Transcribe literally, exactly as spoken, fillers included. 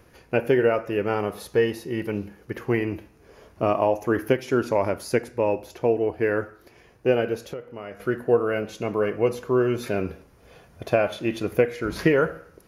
And I figured out the amount of space even between uh, all three fixtures, so I'll have six bulbs total here. Then I just took my three quarter inch number eight wood screws and attached each of the fixtures here.